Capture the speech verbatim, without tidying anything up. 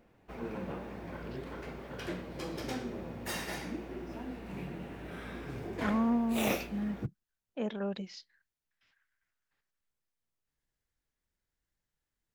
Oh, claro. Errores.